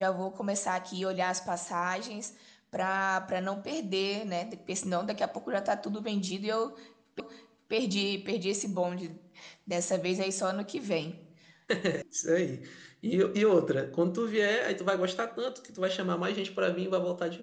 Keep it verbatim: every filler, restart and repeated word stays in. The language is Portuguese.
Já vou começar aqui a olhar as passagens para para não perder, né? Porque senão daqui a pouco já tá tudo vendido e eu perdi, perdi esse bonde. Dessa vez aí só ano que vem. Isso aí. E, e outra, quando tu vier, aí tu vai gostar tanto que tu vai chamar mais gente pra vir e vai voltar de